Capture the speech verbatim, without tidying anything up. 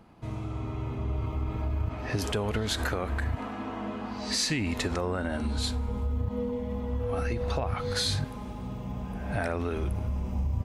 His daughters cook, see to the linens, while he plucks at a lute.